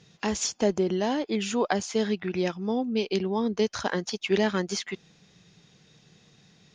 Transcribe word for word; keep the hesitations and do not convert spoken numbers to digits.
À Cittadella, il joue assez régulièrement mais est loin d'être un titulaire indiscutable.